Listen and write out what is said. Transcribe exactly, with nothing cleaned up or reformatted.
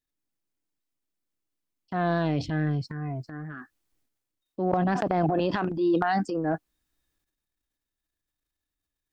ใช่ใช่ใช่ใช่ค่ะตัวนักแสดงคนนี้ทำดีมากจริงเนอะ